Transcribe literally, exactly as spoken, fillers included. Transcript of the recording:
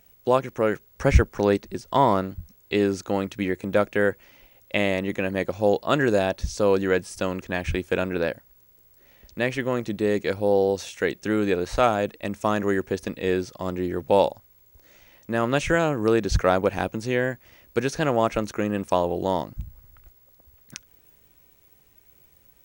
blockage pr pressure plate is on is going to be your conductor, and you're going to make a hole under that so your redstone can actually fit under there. Next, you're going to dig a hole straight through the other side and find where your piston is under your wall. Now, I'm not sure how to really describe what happens here, but just kind of watch on screen and follow along.